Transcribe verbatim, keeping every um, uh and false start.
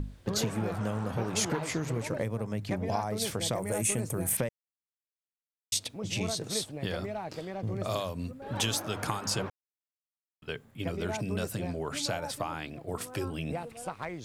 But see, you have known the Holy Scriptures, which are able to make you wise for salvation through faith. Jesus. Yeah. Um, just the concept that, you know, there's nothing more satisfying or filling